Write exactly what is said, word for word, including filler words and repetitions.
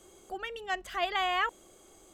กูไม่มีเงินใช้แล้ว